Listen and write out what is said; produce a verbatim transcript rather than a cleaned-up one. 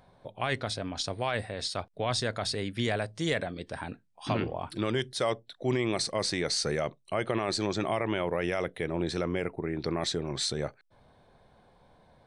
aikaisemmassa vaiheessa, kun asiakas ei vielä tiedä, mitä hän haluaa. Hmm. No nyt sä oot kuningas asiassa ja aikanaan silloin sen armeijauran jälkeen olin siellä Mercury Internationalissa ja